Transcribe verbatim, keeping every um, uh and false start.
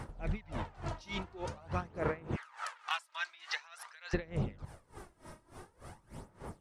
अभी भी चीन को आगाह कर रहे हैं। आसमान में ये जहाज गरज रहे हैं।